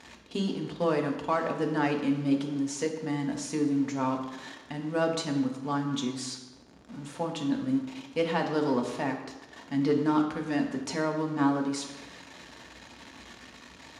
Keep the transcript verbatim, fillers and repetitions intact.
He employed a part of the night in making the sick man a soothing draught and rubbed him with lime juice. Unfortunately, it had little effect and did not prevent the terrible malady